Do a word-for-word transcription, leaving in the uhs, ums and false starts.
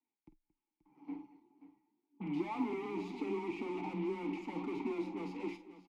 John Lewis television advert for Christmas was